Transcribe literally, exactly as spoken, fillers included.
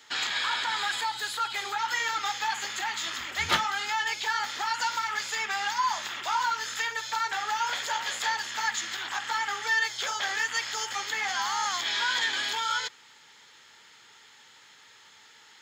I found myself just looking well beyond my best intentions, ignoring any kind of prize I might receive at all. All of us seem to find our own self-satisfaction. I find a ridicule that isn't cool for me at all. My name is one.